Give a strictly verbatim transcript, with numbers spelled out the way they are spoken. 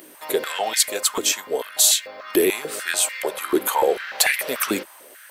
Ken always gets what she wants. Dave is what you would call technically